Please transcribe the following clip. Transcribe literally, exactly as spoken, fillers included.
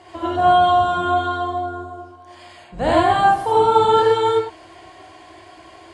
love that